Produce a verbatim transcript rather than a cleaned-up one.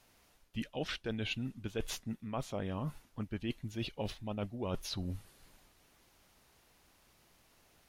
Die Aufständischen besetzten Masaya und bewegten sich auf Managua zu.